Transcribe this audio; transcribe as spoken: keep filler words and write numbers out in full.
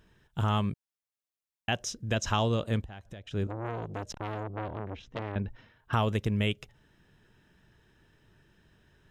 Um, that's that's how they'll impact actually the world. That's how they'll understand how they can make